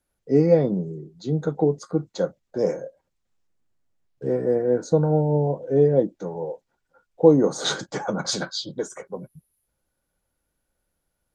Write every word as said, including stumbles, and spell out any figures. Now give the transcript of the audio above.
エーアイ に人格を作っちゃって、で、その エーアイ と恋をするって話らしいんですけどね。